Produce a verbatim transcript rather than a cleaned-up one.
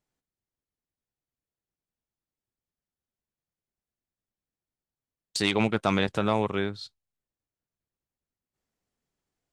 Sí, como que también están aburridos.